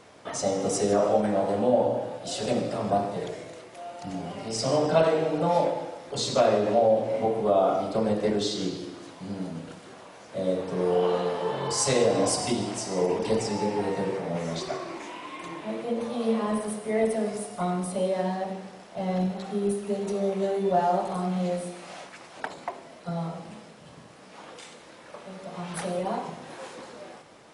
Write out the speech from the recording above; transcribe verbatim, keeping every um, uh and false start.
サウンド性やオメガでも一生懸命頑張ってる、うん、でその彼のお芝居も僕は認めてるし、うん、えーと聖夜のスピリッツを受け継いでくれてると思いました。I think he has the spirit of um, Seiya, and he's been doing really well on his um, on Seiya.